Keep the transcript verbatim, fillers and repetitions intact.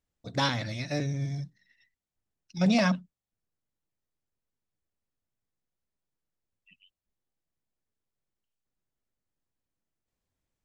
กดได้อะไรเงี้ยเออแล้วเนี่ยครับ